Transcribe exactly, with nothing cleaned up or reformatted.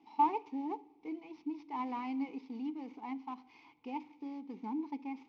Heute bin ich nicht alleine. Ich liebe es einfach, Gäste, besondere Gäste